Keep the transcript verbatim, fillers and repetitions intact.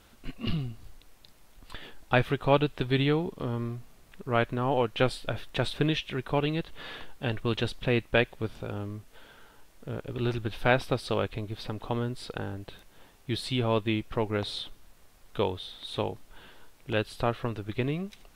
I've recorded the video um, right now, or just I've just finished recording it, and we'll just play it back with um, uh, a little bit faster so I can give some comments and you see how the progress goes. So let's start from the beginning.